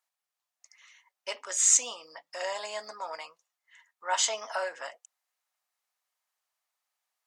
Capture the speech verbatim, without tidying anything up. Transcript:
It was seen early in the morning, rushing over